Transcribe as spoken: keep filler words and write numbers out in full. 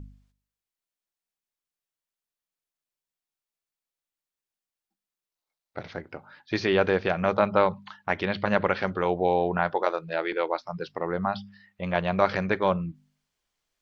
Perfecto. Sí, sí, ya te decía, no tanto. Aquí en España, por ejemplo, hubo una época donde ha habido bastantes problemas engañando a gente con